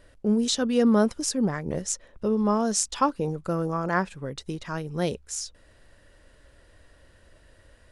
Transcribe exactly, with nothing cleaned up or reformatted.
We shall be a month with Sir Magnus, but Mamma is talking of going on afterward to the Italian lakes."